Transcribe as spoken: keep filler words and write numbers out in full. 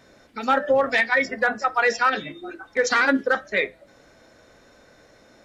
कमर तोड़ महंगाई से जनता परेशान है, किसान त्रस्त है।